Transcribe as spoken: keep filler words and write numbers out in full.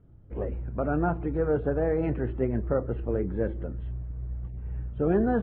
but enough to give us a very interesting and purposeful existence. So in this